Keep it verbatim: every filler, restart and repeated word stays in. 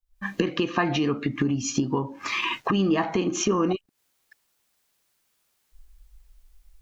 perché fa il giro più turistico, quindi attenzione.